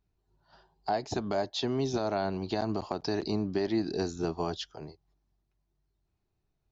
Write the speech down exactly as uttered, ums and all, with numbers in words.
عکس بچه میذارن میگن بخاطر این برید ازدواج کنید